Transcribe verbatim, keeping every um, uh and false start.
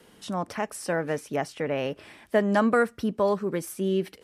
National Text Service yesterday, the number of people who received